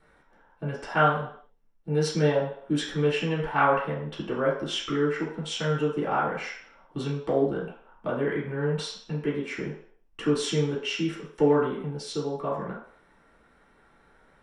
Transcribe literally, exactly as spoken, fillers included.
and a talent in this man whose commission empowered him to direct the spiritual concerns of the Irish was emboldened by their ignorance and bigotry to assume the chief authority in the civil government.